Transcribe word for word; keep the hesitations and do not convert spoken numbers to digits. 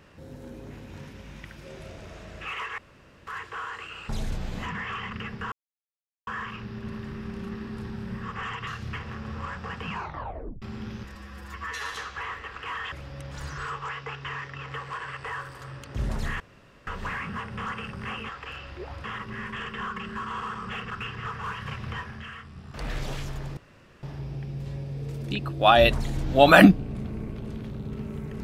Be quiet, woman!